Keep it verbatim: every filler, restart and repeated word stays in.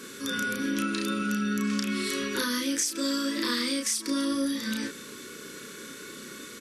I explode, I explode.